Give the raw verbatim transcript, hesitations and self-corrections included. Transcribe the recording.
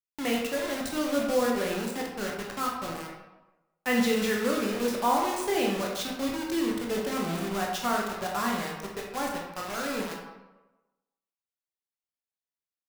The matron and two of the board ladies had heard the compliment, and Ginger Mooney was always saying what she wouldn't do to the dummy who had charge of the irons if it wasn't for Maria.